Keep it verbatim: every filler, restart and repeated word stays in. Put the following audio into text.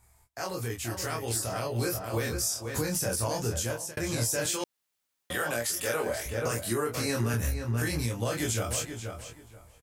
Elevate your travel style with Quince. Quince has all the jet-setting essentials for your next getaway, like European linen, premium luggage options,